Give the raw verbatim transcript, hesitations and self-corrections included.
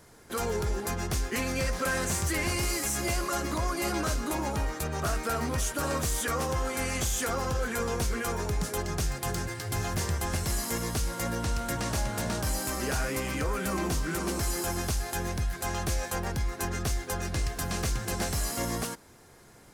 И не простить не могу, не могу, потому что все еще люблю. Я ее люблю.